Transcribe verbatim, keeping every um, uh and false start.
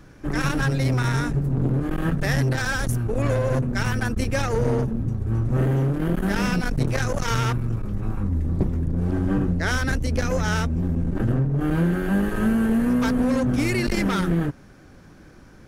kanan lima, tenda sepuluh, kanan tiga U, kanan tiga U up, kanan tiga U up, empat puluh kiri lima.